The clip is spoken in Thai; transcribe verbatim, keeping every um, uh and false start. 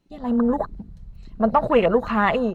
อะไรมึงลูกมันต้องคุยกับลูกค้าอีก